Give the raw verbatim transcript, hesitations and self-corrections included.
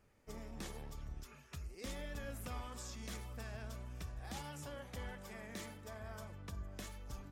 In his arms she fell as her hair came down.